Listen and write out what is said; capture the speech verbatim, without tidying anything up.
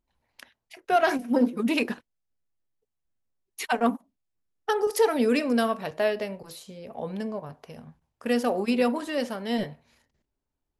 특별한 요리가 처럼 한국처럼 요리 문화가 발달된 곳이 없는 것 같아요. 그래서 오히려 호주에서는